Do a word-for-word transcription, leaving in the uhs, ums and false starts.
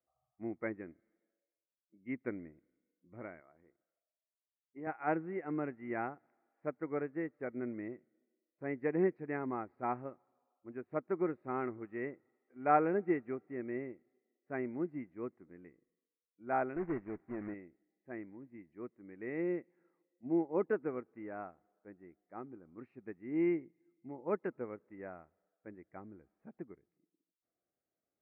मूं पंहिंजनि गीतनि में भरायो आहे। इहा अर्ज़ी अमर जी आहे सतगुर जे चरणनि में, साईं जॾहिं छॾियां मां साह, मुंहिंजो सतगुरु साण हुजे, लालण जे ज्योतीअ में साईं मुंहिंजी जोति मिले, लालण जे ज्योतीअ में साईं मुंहिंजी जोति मिले। मूं ओटत वरिती आहे पंहिंजे कामिल मुर्शिद जी, मूं ओटत वरिती आहे पंहिंजे कामिल सतगुर जी।